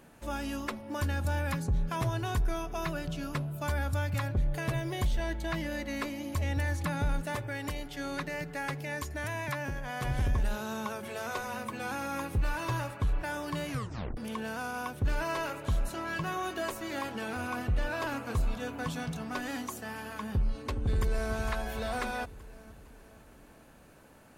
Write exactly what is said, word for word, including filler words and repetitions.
For you, my never rest. I wanna grow old with you forever, girl. Can let me show to you the endless love that burning through the darkest night. Love, love, love, love. Now when you me love, love. So I know what I see another. Cause you the passion to my inside. Love, love.